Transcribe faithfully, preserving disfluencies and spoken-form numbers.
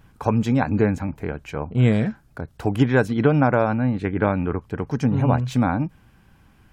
검증이 안 된 상태였죠. 예. 그러니까 독일이라든지 이런 나라는 이제 이러한 노력들을 꾸준히 음. 해왔지만